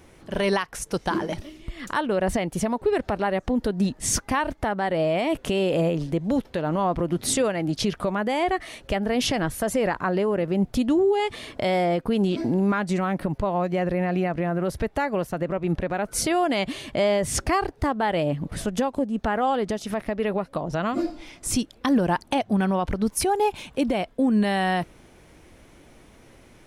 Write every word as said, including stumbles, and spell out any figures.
Relax totale. Allora, senti, siamo qui per parlare appunto di Scartabarè, che è il debutto e la nuova produzione di Circo Madera, che andrà in scena stasera alle ore ventidue, eh, quindi immagino anche un po' di adrenalina prima dello spettacolo, state proprio in preparazione. eh, Scartabarè, questo gioco di parole già ci fa capire qualcosa, no? Sì, allora è una nuova produzione ed è un...